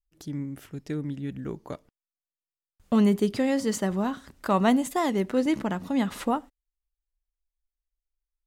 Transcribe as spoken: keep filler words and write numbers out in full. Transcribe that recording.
qui flottait au milieu de l'eau, quoi. On était curieuse de savoir, quand Vanessa avait posé pour la première fois,